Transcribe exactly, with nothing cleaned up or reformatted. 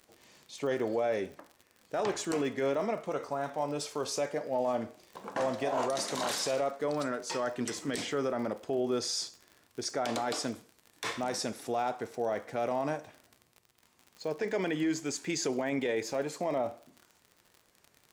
straight away. That looks really good. I'm going to put a clamp on this for a second while I'm while I'm getting the rest of my setup going, and so I can just make sure that I'm going to pull this this guy nice and nice and flat before I cut on it. So I think I'm going to use this piece of Wenge. So I just want to